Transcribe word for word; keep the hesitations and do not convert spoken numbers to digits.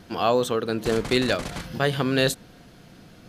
आओ short gun से हमें पील जाओ भाई। हमने